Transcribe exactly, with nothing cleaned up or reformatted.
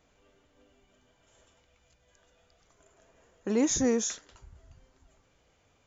лишишь